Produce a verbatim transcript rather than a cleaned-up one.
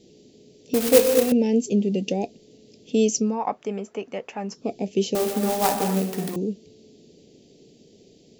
He put four months into the job. He is more optimistic that transport officials know what they need to do.